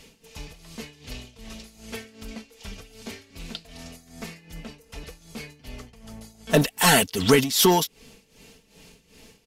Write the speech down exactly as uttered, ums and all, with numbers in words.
And add the ready sauce